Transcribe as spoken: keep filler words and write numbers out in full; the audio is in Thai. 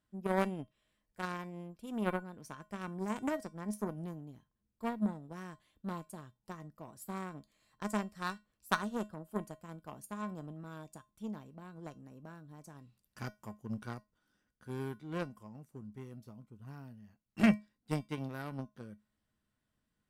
ยนต์การที่มีโรงงานอุตสาหกรรมและนอกจากนั้นส่วนหนึ่งเนี่ยก็มองว่ามาจากการก่อสร้างอาจารย์คะสาเหตุของฝุ่นจากการก่อสร้างเนี่ยมันมาจากที่ไหนบ้างแหล่งไหนบ้างคะอาจารย์ครับขอบคุณครับคือเรื่องของฝุ่น พี เอ็ม สองจุดห้า เนี่ย จริงๆแล้วมันเกิด